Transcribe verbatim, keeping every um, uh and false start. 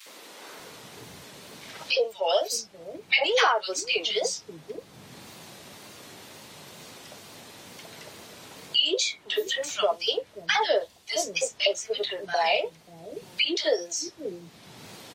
involves many larval stages, each different from the other. This is exhibited by beetles.